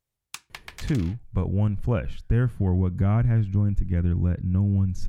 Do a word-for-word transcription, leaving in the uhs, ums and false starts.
two, but one flesh. Therefore, what God has joined together, let no one